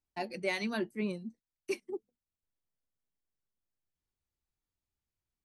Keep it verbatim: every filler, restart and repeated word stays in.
de Animal Print.